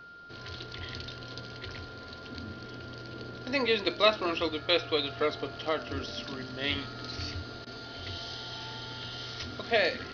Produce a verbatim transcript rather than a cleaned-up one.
I think using the blast launcher is the best way to transport Tartarus remains. Okay.